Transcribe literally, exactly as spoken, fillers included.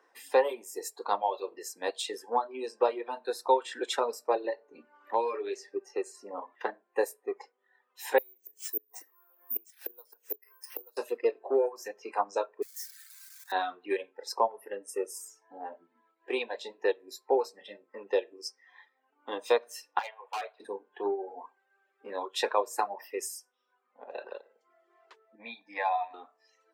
phrases to come out of this match is one used by Juventus coach Luciano Spalletti, always with his, you know, fantastic phrases, with these philosophic, philosophical quotes that he comes up with um, during press conferences, um, pre-match interviews, post-match interviews. In fact, I invite you to, to you know, check out some of his uh, media